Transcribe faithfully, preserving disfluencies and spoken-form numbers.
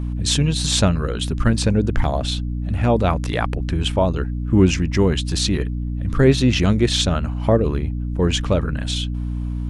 As soon as the sun rose, the prince entered the palace and held out the apple to his father, who was rejoiced to see it, and praised his youngest son heartily for his cleverness.